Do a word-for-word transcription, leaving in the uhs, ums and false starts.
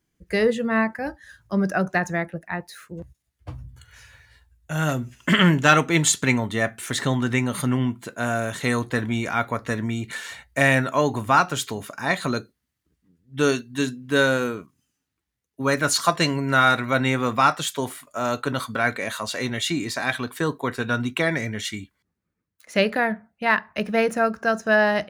de keuze maken om het ook daadwerkelijk uit te voeren. Uh, daarop inspringend, je hebt verschillende dingen genoemd, uh, geothermie, aquathermie en ook waterstof. Eigenlijk de, de, de hoe heet dat, schatting naar wanneer we waterstof uh, kunnen gebruiken echt als energie is eigenlijk veel korter dan die kernenergie. Zeker, ja. Ik weet ook dat we